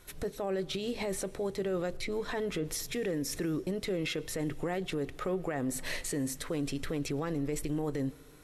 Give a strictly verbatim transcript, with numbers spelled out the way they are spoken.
Pathology has supported over two hundred students through internships and graduate programs since twenty twenty-one, investing more than